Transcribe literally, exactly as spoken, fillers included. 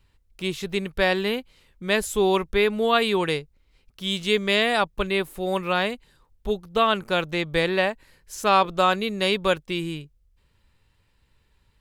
किश दिन पैह्‌लें में सौ रपेऽ मोहाई ओड़े की जे में अपने फोन राहें भुगतान करदे बेल्लै सावधानी नेईं बरती ही।